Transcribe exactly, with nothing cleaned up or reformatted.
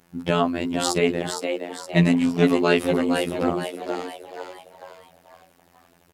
dumb and you stay there, and then you live a life where you feel dumb.